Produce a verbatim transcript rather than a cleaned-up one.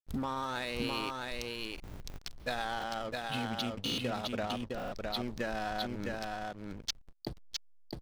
My my uh